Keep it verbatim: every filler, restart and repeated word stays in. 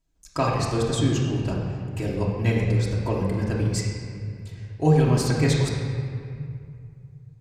kahdestoista syyskuuta kello neljätoista kolmekymmentäviisi. Ohjelmassa keskustellaan